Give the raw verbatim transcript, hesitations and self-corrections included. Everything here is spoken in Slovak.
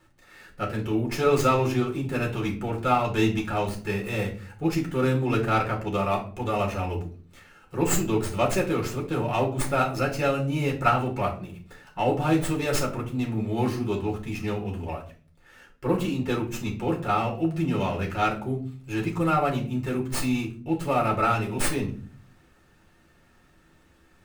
Na tento účel založil internetový portál babychaos bodka de, voči ktorému lekárka podala, podala žalobu. Rozsudok z dvadsiateho štvrtého augusta zatiaľ nie je právoplatný a obhajcovia sa proti nemu môžu do dvoch týždňov odvolať. Protiinterrupčný portál obviňoval lekárku, že vykonávaním interrupcií otvára brány osvieť